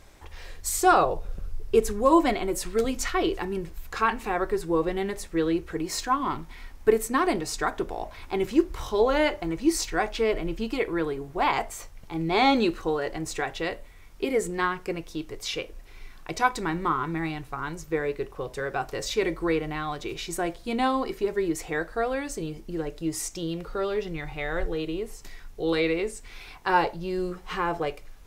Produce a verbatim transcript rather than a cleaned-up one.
So it's woven and it's really tight. I mean, cotton fabric is woven and it's really pretty strong, but it's not indestructible. And if you pull it and if you stretch it and if you get it really wet and then you pull it and stretch it, it is not gonna keep its shape. I talked to my mom, Marianne Fons, very good quilter, about this. She had a great analogy. She's like, you know, if you ever use hair curlers and you, you like use steam curlers in your hair, ladies, ladies, uh, you have like